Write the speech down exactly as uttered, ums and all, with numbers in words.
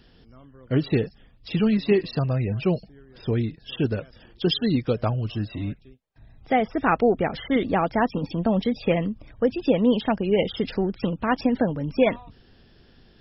而且其中一些相当严重，所以是的，这是一个当务之急。在司法部表示要加紧行动之前，维基解密上个月释出近八千份文件。